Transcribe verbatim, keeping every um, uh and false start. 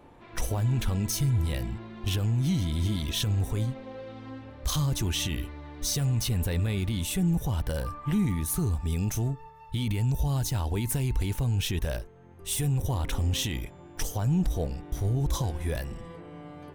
传承千年，仍熠熠生辉。它就是镶嵌在美丽喧哗的绿色明珠，以莲花架为栽培方式的宣化城市传统葡萄园。